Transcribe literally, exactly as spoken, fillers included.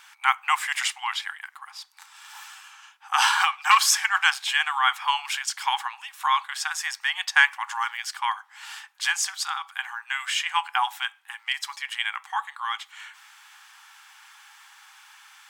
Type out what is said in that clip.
No, no future spoilers here yet, Chris. Um, no sooner does Jin arrive home, she gets a call from Leapfrog, who says he is being attacked while driving his car. Jin suits up in her new She-Hulk outfit and meets with Eugene in a parking garage.